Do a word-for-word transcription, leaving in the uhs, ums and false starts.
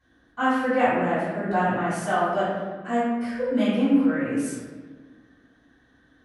I forget what I've heard about it myself, but I could make inquiries.